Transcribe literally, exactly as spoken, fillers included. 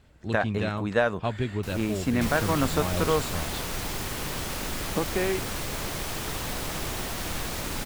está el cuidado. Y sin embargo nosotros... Ok.